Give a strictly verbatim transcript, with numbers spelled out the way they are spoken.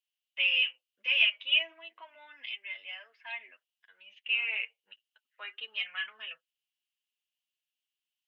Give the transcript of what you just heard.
De de aquí es muy común en realidad usarlo. A mí es que mi fue que mi hermano me lo